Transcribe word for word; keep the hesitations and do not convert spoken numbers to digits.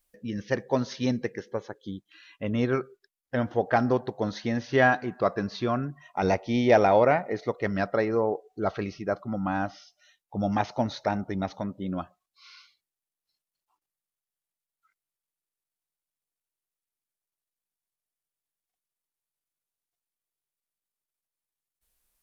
y en ser consciente que estás aquí, en ir enfocando tu conciencia y tu atención al aquí y a la ahora, es lo que me ha traído la felicidad como más, como más constante y más continua.